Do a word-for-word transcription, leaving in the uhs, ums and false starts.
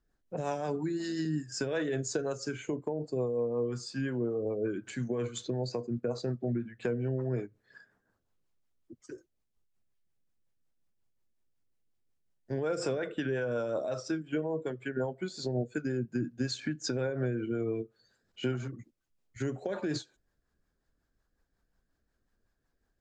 Ah oui, c'est vrai, il y a une scène assez choquante euh, aussi où euh, tu vois justement certaines personnes tomber du camion et ouais, c'est vrai qu'il est euh, assez violent comme film. Et en plus, ils en ont fait des, des, des suites, c'est vrai, mais je, je, je, je crois que les...